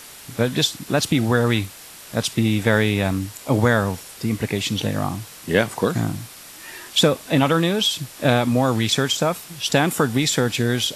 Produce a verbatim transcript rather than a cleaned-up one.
But just let's be wary. Let's be very um, aware of the implications later on. Yeah, of course. Uh, so in other news, uh, more research stuff. Stanford researchers